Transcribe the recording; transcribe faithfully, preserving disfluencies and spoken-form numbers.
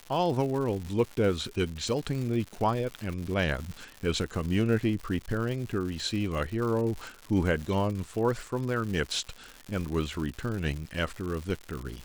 All the world looked as exultingly quiet and glad as a community preparing to receive a hero who had gone forth from their midst and was returning after a victory.